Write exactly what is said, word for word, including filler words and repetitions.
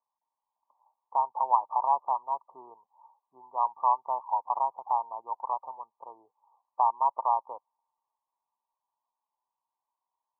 การถวายพระราชอำนาจคืนยินยอมพร้อมใจขอพระราชทานนายกรัฐมนตรีตามมาตราเจ็ด